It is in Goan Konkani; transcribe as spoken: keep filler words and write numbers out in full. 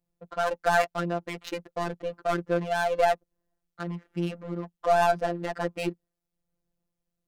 तुकार काय अनपेक्षित अर्थीक अडचणी आयल्यात आणि फी भरूंक कळाव जाल्ल्या खातीर